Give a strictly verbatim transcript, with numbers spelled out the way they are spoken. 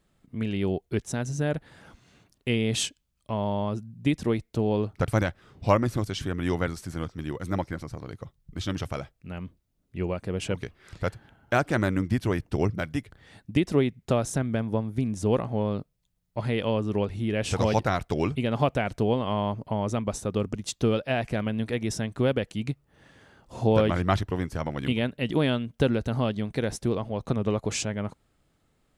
millió ötszázezer, és a Detroittól... Tehát várjál, harmincnyolc egész öt millió versus tizenöt millió, ez nem a kilencven százaléka, és nem is a fele. Nem, jóval kevesebb. Okay. Tehát el kell mennünk Detroittól, meddig? Detroittal szemben van Windsor, ahol a hely azról híres, tehát hogy... a határtól? Igen, a határtól, a, az Ambassador Bridge-től el kell mennünk egészen Quebecig, hogy... Tehát már egy másik provinciában vagyunk. Igen, egy olyan területen haladjunk keresztül, ahol Kanada lakosságának